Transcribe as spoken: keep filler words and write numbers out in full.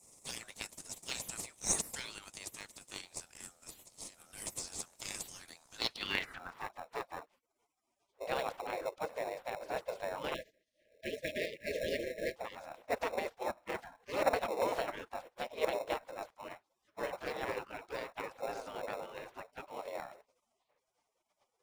Now you're going to get to this place now, if you are familiar with these types of things, and, and this, you know, narcissism, gaslighting, manipulation, the fact that, that, that dealing with somebody who puts me in these bad positions in your life, these are really, these really good resources. It took me forever. You got to make a movie about this to even get to this point. Where I'm thinking about that bad guess, and this is only been the last, like, couple of years.